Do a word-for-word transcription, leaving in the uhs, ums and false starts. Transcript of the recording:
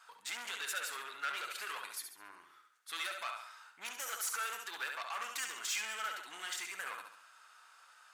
神社でさえそういう波が来てるわけですよ、うん、それやっぱみんなが使えるってことはやっぱある程度の収入がないと運営していけないわけだ。